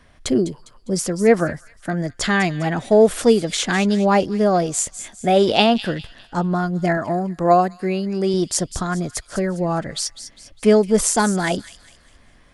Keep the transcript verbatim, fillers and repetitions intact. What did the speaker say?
Two was the river from the time when a whole fleet of shining white lilies lay anchored among their own broad green leaves upon its clear waters, filled with sunlight,